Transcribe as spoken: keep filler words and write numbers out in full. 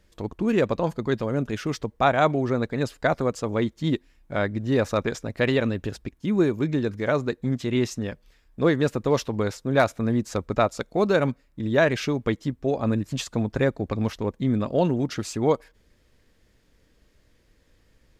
структуре, а потом в какой-то момент решил, что пора бы уже наконец вкатываться в ай ти, где, соответственно, карьерные перспективы выглядят гораздо интереснее. Ну и вместо того, чтобы с нуля становиться, пытаться кодером, Илья решил пойти по аналитическому треку, потому что вот именно он лучше всего